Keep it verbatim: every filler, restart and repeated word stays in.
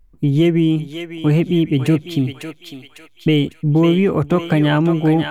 yewi o heɓi ɓe jokki ɓe bo wi o tokka nyamugo